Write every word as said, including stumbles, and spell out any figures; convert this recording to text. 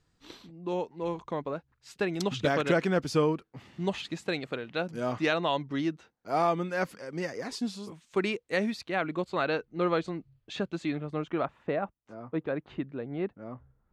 nå, nå kommer jeg på det. Strenge norske foreldre. Episode. Norske strenge foreldre, ja. De er en annen breed. Ja, men jeg, men jeg, jeg synes også... Fordi jeg husker jævlig godt sånn her, når det var i sånn sjette, syvende klasse, når du skulle være fet, ja. Og ikke være kid lenger. Ja.